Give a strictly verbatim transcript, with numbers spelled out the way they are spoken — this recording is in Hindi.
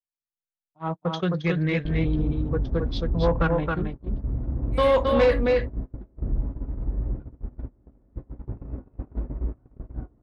हाँ, कुछ कुछ गिरने की, कुछ कुछ वो करने करने की। तो मैं मैं